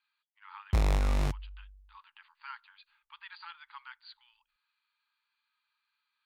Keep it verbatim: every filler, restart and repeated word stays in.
you know, how they moved out, a bunch of the other different factors, but they decided to come back to school.